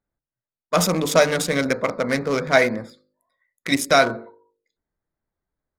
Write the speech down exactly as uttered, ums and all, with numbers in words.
Pasan dos años en el departamento de Haines, Cristal.